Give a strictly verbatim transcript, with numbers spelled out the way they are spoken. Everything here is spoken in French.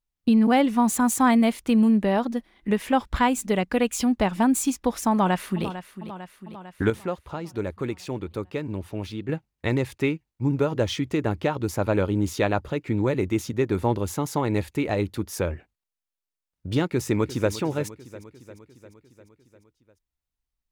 InWell vend cinq cents N F T Moonbird, le floor price de la collection perd vingt-six pour cent dans la foulée. Le floor price de la collection de tokens non fongibles, N F T, Moonbird a chuté d'un quart de sa valeur initiale après qu'InWell ait décidé de vendre cinq cents N F T à elle toute seule. Bien que ses motivations restent